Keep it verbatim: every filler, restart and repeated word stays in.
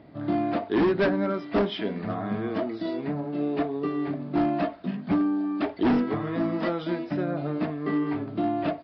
і день розпочинає знову, і спомін за життя